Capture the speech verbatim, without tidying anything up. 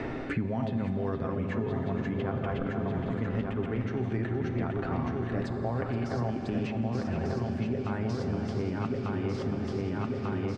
If you want to know more about Rachel or you want to reach out to her, you can head to rachel vick dot com. That's R A C H E L V I C K I A.